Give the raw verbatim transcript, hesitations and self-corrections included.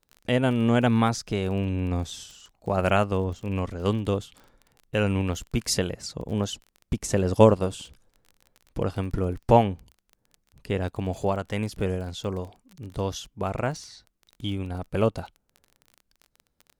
eran, no eran más que unos cuadrados, unos redondos, eran unos píxeles, o unos píxeles gordos. Por ejemplo, el Pong, que era como jugar a tenis, pero eran solo dos barras y una pelota.